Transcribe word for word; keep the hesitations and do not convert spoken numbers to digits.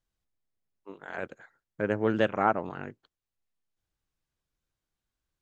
Ah, Eres burde raro, man.